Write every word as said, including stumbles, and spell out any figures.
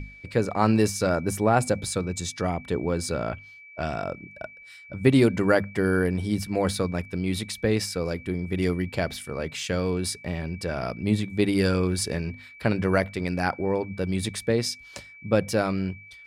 because on this uh, this last episode that just dropped, it was uh, uh, a video director, and he's more so like the music space, so like doing video recaps for like shows and uh, music videos and kind of directing in that world, the music space. But um,